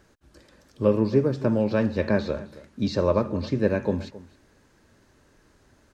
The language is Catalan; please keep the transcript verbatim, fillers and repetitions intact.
La Roser va estar molts anys a casa i se la va considerar com si...